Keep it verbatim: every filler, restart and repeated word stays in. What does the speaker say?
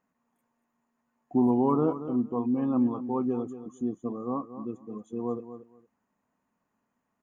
Col·labora habitualment amb la Colla d'Excursió Celador des de la seva creació.